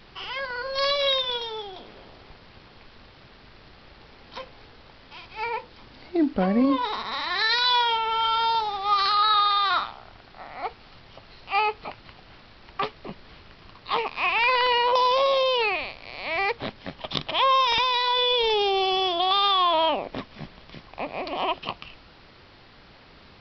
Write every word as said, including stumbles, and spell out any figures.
Hey, buddy.